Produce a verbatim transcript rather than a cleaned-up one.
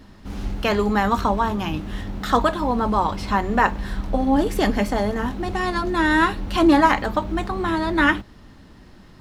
แกรู้ไหมว่าเขาว่าไงเขาก็โทรมาบอกฉันแบบโอ้ยเสียงใสๆเลยนะไม่ได้แล้วนะแค่นี้แหละแล้วก็ไม่ต้องมาแล้วนะ